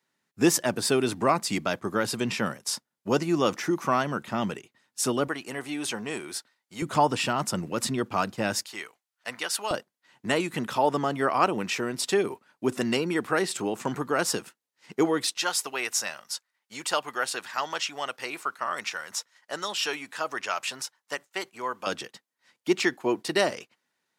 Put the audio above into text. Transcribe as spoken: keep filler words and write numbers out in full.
This episode is brought to you by Progressive Insurance. Whether you love true crime or comedy, celebrity interviews or news, you call the shots on what's in your podcast queue. And guess what? Now you can call them on your auto insurance too with the Name Your Price tool from Progressive. It works just the way it sounds. You tell Progressive how much you want to pay for car insurance, and they'll show you coverage options that fit your budget. Get your quote today